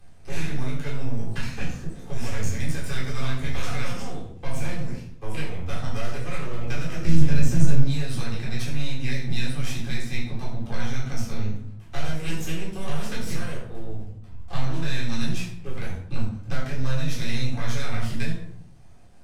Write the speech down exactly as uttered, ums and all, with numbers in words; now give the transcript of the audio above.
Quindi mancano comparese, senza che anche in mascherano. Pafegui, pafegui, andate a fare la volontà di interesează miezul, adică de ce nu e direct miezul și trebuie să iei cu tot cu poajă ca să... Ala viețenit o asociare cu... Alude mănânci? Nu prea. Nu. Dacă mănânci le iei în coajă arahide?